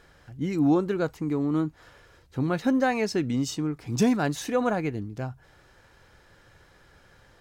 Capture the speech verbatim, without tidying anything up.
이 의원들 같은 경우는 정말 현장에서의 민심을 굉장히 많이 수렴을 하게 됩니다.